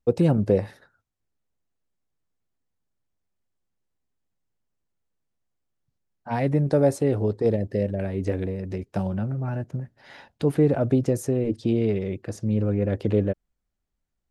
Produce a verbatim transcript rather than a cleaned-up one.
होती हम पे। आए दिन तो वैसे होते रहते हैं लड़ाई झगड़े, देखता हूँ ना मैं भारत में। तो फिर अभी जैसे कि ये कश्मीर वगैरह के लिए लड़...